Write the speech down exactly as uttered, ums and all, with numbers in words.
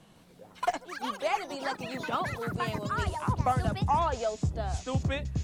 You better be lucky you don't move in with me. I'll burn up all your stuff. Stupid.